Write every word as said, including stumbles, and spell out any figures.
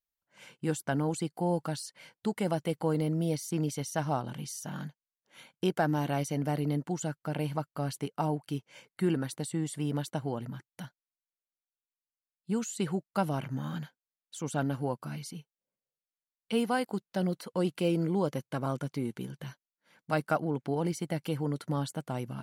josta nousi kookas, tukevatekoinen mies sinisessä haalarissaan. Epämääräisen värinen pusakka rehvakkaasti auki kylmästä syysviimasta huolimatta. Jussi Hukka varmaan, Susanna huokaisi. Ei vaikuttanut oikein luotettavalta tyypiltä, vaikka Ulpu oli sitä kehunut maasta taivaan.